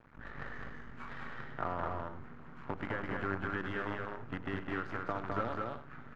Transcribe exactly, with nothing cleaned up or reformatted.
Um, hope you guys enjoyed the video. If you did, give us a thumbs up.